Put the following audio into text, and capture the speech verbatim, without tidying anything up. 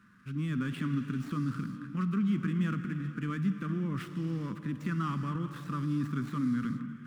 важнее, да, чем на традиционных рынках. Может, другие примеры приводить того, что в крипте наоборот в сравнении с традиционными рынками.